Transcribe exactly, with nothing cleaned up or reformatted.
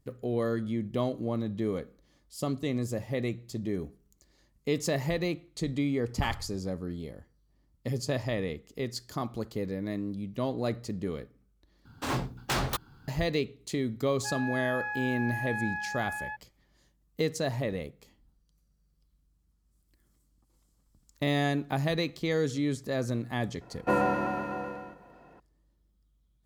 or you don't want to do it. Something is a headache to do. It's a headache to do your taxes every year. It's a headache. It's complicated and you don't like to do it. A headache to go somewhere in heavy traffic. It's a headache. And a headache here is used as an adjective.